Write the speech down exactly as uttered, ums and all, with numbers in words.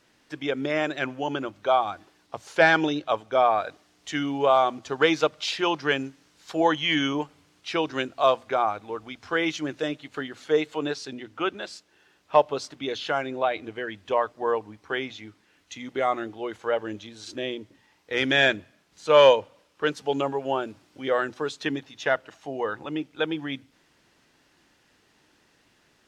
to be a man and woman of God, a family of God, to um, to raise up children for you, children of God. Lord, we praise you and thank you for your faithfulness and your goodness. Help us to be a shining light in a very dark world. We praise you. To you be honor and glory forever. In Jesus' name, amen. So, principle number one, we are in First Timothy chapter four. Let me let me read